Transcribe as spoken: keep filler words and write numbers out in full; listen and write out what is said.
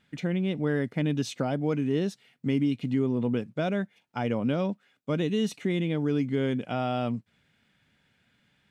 turning it where it kind of describe what it is. Maybe it could do a little bit better. I don't know, but it is creating a really good, um,